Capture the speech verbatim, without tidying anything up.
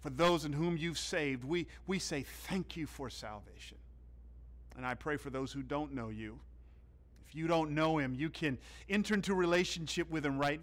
for those in whom you've saved. We, we say thank you for salvation. And I pray for those who don't know you. If you don't know him, you can enter into a relationship with him right